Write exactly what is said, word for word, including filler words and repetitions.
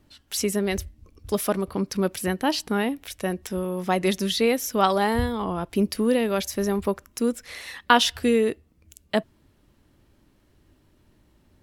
precisamente pela forma como tu me apresentaste, não é? Portanto, vai desde o gesso, a lã ou a pintura, gosto de fazer um pouco de tudo. Acho que